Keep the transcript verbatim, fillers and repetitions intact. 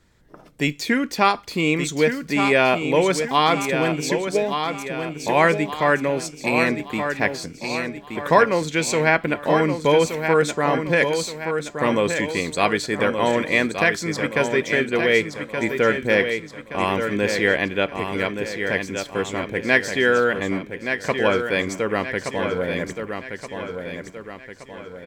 The two top teams the with the uh, teams lowest with odds the, uh, to win the Super Bowl odds to win the are the Cardinals and the, the Texans. And the, the Cardinals just so happen to own both first-round picks from those two teams. Obviously, their own and the Texans because they traded away the third pick um, from this year, ended up picking up this year Texans' first-round pick next year, and a couple other things, third-round picks along the way.